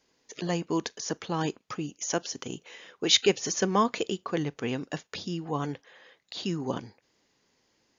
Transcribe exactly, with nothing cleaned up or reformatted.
labelled supply pre-subsidy, which gives us a market equilibrium of P one Q one.